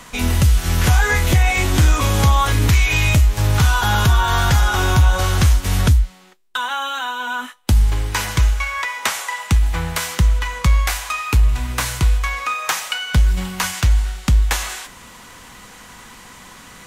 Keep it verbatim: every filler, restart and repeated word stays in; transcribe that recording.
Hurricane blew on me. Ah, ah.